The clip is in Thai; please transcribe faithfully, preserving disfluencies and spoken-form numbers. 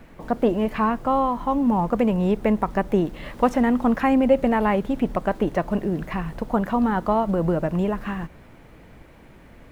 ปกติไงคะก็ห้องหมอก็เป็นอย่างนี้เป็นปกติเพราะฉะนั้นคนไข้ไม่ได้เป็นอะไรที่ผิดปกติจากคนอื่นค่ะทุกคนเข้ามาก็เบื่อเบื่อแบบนี้ละค่ะ